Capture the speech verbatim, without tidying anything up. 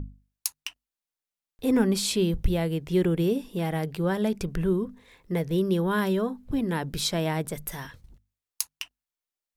Ĩno nĩ shape ya gĩthiũrũrĩ ya rangi wa light blue na thĩinĩ wayo kwĩna mbica ya njata.